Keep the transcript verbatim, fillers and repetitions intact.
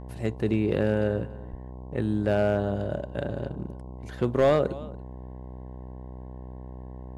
في الحتة دي. آه الخبرة